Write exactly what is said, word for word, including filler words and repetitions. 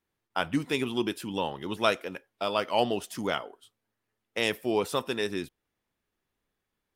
I do think it was a little bit too long. It was like an uh, like almost two hours, and for something that is